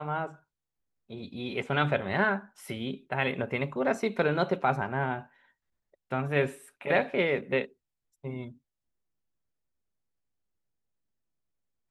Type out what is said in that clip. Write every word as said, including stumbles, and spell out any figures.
más. Y, y es una enfermedad, sí, dale, no tiene cura, sí, pero no te pasa nada. Entonces, creo que de, sí,